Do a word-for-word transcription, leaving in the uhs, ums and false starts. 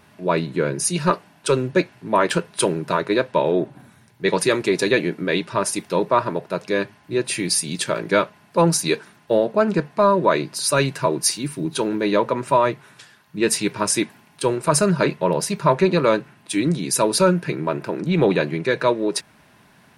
為楊斯克進逼邁出重大嘅一步。美國之音記者一月尾拍攝到巴赫穆特嘅呢一處市場嘅，當時俄軍嘅包圍勢頭似乎仲未有咁快。呢一次拍攝仲發生喺俄羅斯炮擊一輛轉移受傷平民同醫務人員嘅救護車。